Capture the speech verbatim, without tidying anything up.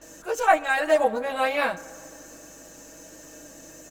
ก็ใช่ไงแล้วใจผมทำยังไงอ่ะ